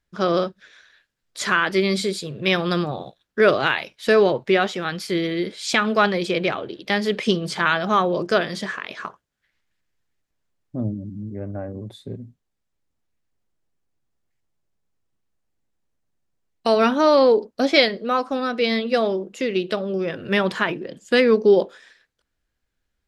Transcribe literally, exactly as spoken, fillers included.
喝茶这件事情没有那么热爱，所以我比较喜欢吃相关的一些料理，但是品茶的话，我个人是还好。嗯，原来如此。哦，然后而且猫空那边又距离动物园没有太远，所以如果